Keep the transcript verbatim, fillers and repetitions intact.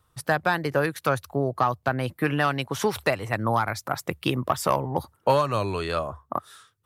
Jos tämä bändit on yksitoista kuukautta, niin kyllä ne on niinku suhteellisen nuoresta asti kimpas ollut. On ollut, joo.